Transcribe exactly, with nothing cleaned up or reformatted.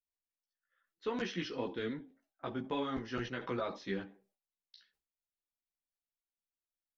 Co myślisz o tym, aby połę wziąć na kolację?